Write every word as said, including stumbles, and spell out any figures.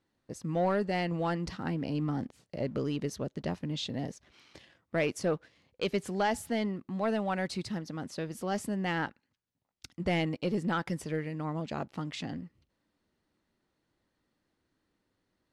It's more than one time a month, I believe is what the definition is, right? So if it's less than more than one or two times a month, so if it's less than that, then it is not considered a normal job function.